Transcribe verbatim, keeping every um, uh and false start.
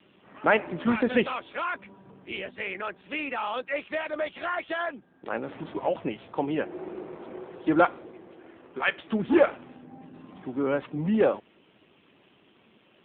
Nein, du tust es nicht. Wir sehen uns wieder und ich werde mich rächen. Nein, das tust du auch nicht. Komm hier. Hier bleib. Bleibst du hier. Du gehörst mir.